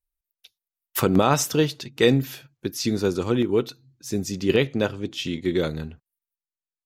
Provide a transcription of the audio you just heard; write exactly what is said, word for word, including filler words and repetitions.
Von Maastricht, Genf beziehungsweise Hollywood sind sie direkt nach Vichy gegangen.